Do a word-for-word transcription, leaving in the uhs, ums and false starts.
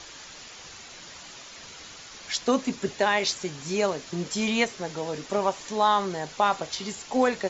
Что ты пытаешься делать? Интересно, говорю, православная, папа, через сколько